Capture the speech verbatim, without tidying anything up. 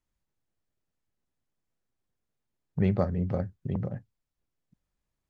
明白明白明白。